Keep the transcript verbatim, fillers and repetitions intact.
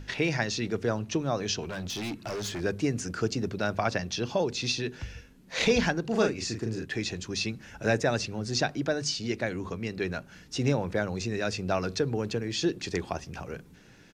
黑函是一个非常重要的一个手段之一，而随着电子科技的不断发展之后，其实黑函的部分也是跟着推陈出新。而在这样的情况之下，一般的企业该如何面对呢？今天我们非常荣幸的邀请到了郑博文郑律师，就这个话题讨论。